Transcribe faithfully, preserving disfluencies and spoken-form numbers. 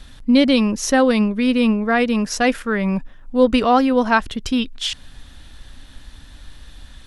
Knitting, sewing, reading, writing, ciphering will be all you will have to teach.